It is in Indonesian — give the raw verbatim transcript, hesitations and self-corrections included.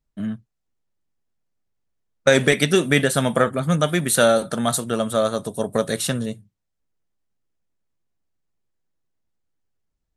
Hmm. Buyback itu beda sama private placement tapi bisa termasuk dalam salah satu corporate action sih.